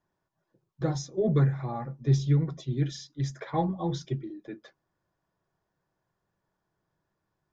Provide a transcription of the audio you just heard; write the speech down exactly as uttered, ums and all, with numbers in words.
Das Oberhaar des Jungtiers ist kaum ausgebildet.